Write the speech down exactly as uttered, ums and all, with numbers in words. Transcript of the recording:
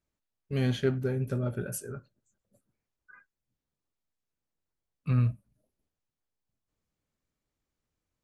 ماشي، ابدأ انت بقى في الأسئلة. امم